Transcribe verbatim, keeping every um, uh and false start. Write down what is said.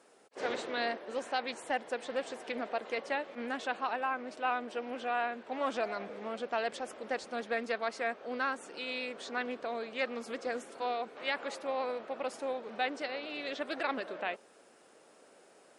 Chciałyśmy zostawić serce przede wszystkim na parkiecie. Nasza hala, myślałam, że może pomoże nam. Może ta lepsza skuteczność będzie właśnie u nas i przynajmniej to jedno zwycięstwo jakoś to po prostu będzie i że wygramy tutaj.